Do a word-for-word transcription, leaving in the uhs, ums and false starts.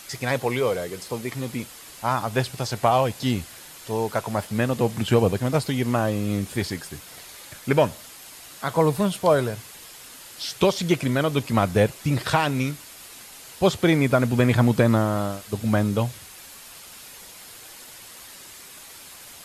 ξεκινάει πολύ ωραία, γιατί στο δείχνει ότι α, δες που θα σε πάω εκεί, το κακομαθημένο, το πλουσιόπεδο, και μετά στο γυρνάει τριακόσια εξήντα. Λοιπόν, ακολουθούν spoiler. Στο συγκεκριμένο ντοκιμαντέρ την χάνει. Πώς πριν ήταν που δεν είχαμε ούτε ένα ντοκουμέντο?